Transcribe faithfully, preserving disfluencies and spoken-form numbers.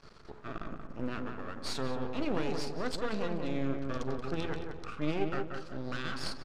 uh, in that regard. So anyways, let's go ahead and do, uh, we'll create, create a class